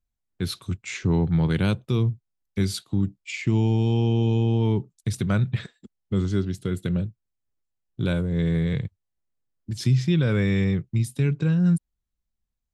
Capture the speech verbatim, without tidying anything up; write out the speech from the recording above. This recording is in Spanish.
Escucho Moderato. Escucho este man. No sé si has visto a este man. La de. Sí, sí, la de míster Trans.